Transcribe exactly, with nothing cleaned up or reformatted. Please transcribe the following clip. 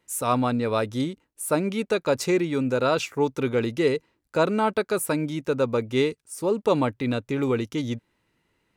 ಸಾಮಾನ್ಯವಾಗಿ, ಸಂಗೀತ ಕಛೇರಿಯೊಂದರ ಶ್ರೋತೃಗಳಿಗೆ ಕರ್ನಾಟಕ ಸಂಗೀತದ ಬಗ್ಗೆ ಸ್ವಲ್ಪಮಟ್ಟಿನ ತಿಳುವಳಿಕೆ ಇದ್ದೇ ಇರಬಹುದು.